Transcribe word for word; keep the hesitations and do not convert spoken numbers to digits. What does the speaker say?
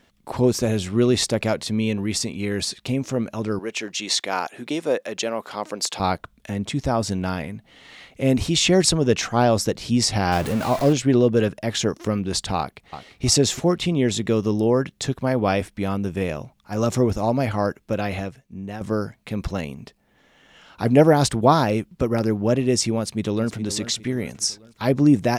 quotes that has really stuck out to me in recent years came from Elder Richard G. Scott, who gave a, a general conference talk in two thousand nine. And he shared some of the trials that he's had. And I'll, I'll just read a little bit of excerpt from this talk. He says, fourteen years ago, the Lord took my wife beyond the veil. I love her with all my heart, but I have never complained. I've never asked why, but rather what it is he wants me to learn from this experience. I believe that